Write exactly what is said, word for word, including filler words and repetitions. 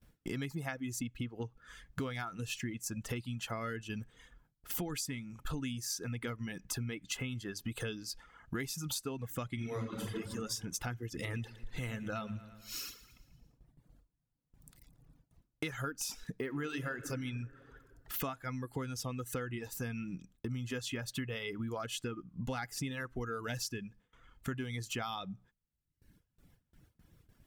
it makes me happy to see people going out in the streets and taking charge and forcing police and the government to make changes, because racism still in the fucking world is ridiculous and it's time for it to end. And um it hurts. It really hurts. I mean, fuck, I'm recording this on the thirtieth, and I mean, just yesterday we watched a black C N N reporter arrested for doing his job.